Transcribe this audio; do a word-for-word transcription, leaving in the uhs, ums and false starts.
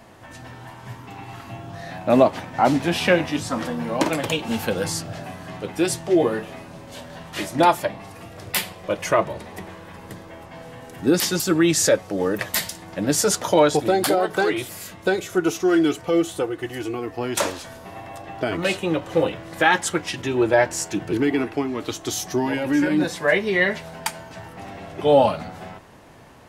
Now look, I've just showed you something. You're all going to hate me for this, but this board is nothing but trouble. This is a reset board, and this has caused well, thank me more God, grief. Thanks, thanks for destroying those posts that we could use in other places. Thanks. I'm making a point. That's what you do with that stupid. He's making a point with just destroy everything. Trim this right here. Gone.